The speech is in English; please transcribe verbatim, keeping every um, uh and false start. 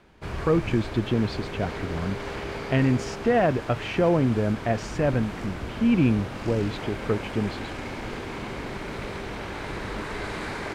approaches to Genesis chapter one, and instead of showing them as seven competing ways to approach Genesis